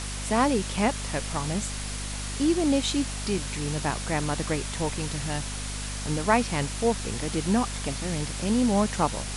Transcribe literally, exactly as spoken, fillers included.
Sally kept her promise, even if she did dream about Grandmother Great talking to her, and the right-hand forefinger did not get her into any more trouble.